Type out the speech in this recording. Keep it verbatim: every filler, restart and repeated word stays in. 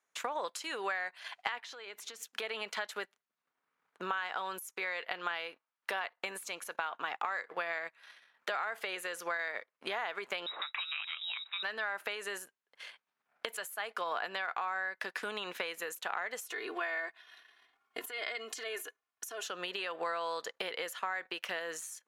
control too, where actually it's just getting in touch with my own spirit and my gut instincts about my art, where there are phases where, yeah, everything, then there are phases, it's a cycle, and there are cocooning phases to artistry where it's in today's social media world, it is hard because